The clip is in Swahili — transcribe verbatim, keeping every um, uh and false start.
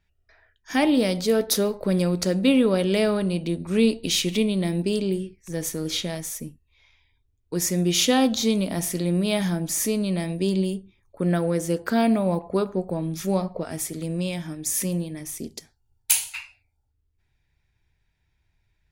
Hali ya joto kwenye utabiri wa leo ni degree ishirini na mbili za Celsius. Usimbishaji ni asilimia hamsini na mbili, kuna uwezekano wa kuwepo kwa mvua kwa asilimia hamsini na sita.